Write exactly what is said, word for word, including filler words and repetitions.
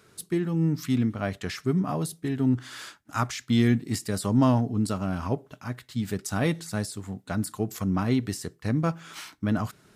Ausbildung, viel im Bereich der Schwimmausbildung abspielt, ist der Sommer unsere hauptaktive Zeit. Das heißt so ganz grob von Mai bis September, wenn auch